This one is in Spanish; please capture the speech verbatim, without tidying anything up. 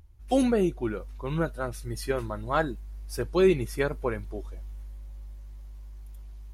Un vehículo con una transmisión manual se puede iniciar por empuje.